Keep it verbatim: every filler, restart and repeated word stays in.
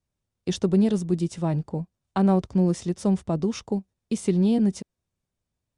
И чтобы не разбудить Ваньку, она уткнулась лицом в подушку и сильнее натянула.